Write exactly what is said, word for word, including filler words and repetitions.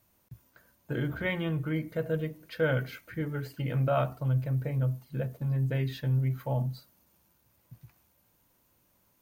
The Ukrainian Greek Catholic Church previously embarked on a campaign of de-Latinization reforms.